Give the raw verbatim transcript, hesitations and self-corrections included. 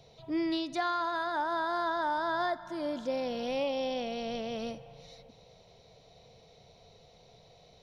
निजात ले।